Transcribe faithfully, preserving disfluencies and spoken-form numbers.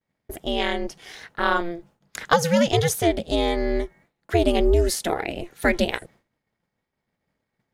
And um, I was really interested in creating a news story for Dan.